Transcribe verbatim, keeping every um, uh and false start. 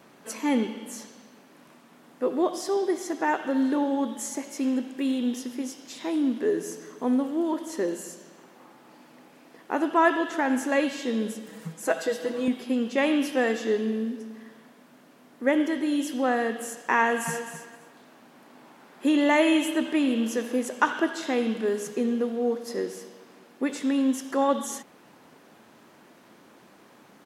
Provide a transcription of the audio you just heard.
tent. But what's all this about the Lord setting the beams of his chambers on the waters? Other Bible translations, such as the New King James Version, render these words as, he lays the beams of his upper chambers in the waters, which means God's